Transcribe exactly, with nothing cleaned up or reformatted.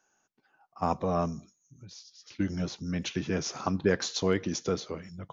Aber das Lügen als menschliches Handwerkszeug ist also in der